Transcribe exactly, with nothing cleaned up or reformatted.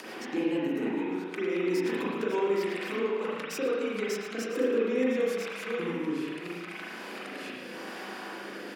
Llena de tenis, tenis, computadores, ropa, zapatillas, hasta remedios.